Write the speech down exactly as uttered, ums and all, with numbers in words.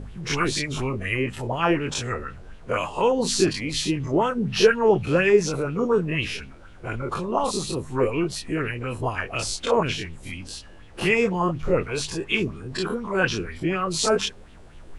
Tracings were made for my return. The whole city seemed one general blaze of illumination, and the Colossus of Rhodes, hearing of my astonishing feats, came on purpose to England to congratulate me on such